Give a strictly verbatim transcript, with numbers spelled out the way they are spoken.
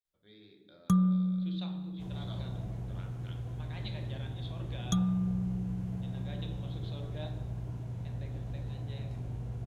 Tapi uh, susah untuk diterapkan. diterapkan. Makanya ganjarannya surga. Enak aja mau masuk surga, enteng-enteng aja.